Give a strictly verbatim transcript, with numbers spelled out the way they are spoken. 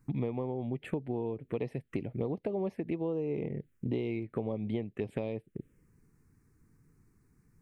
me muevo mucho por, por ese estilo. Me gusta como ese tipo de, de como ambiente, o sea, es-